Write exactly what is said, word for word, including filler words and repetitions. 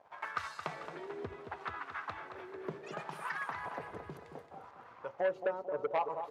The fourth stop of the Papa